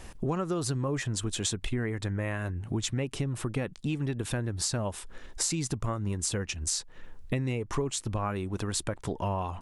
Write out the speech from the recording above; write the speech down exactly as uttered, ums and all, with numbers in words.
One of those emotions which are superior to man, which make him forget even to defend himself, seized upon the insurgents, and they approached the body with a respectful awe.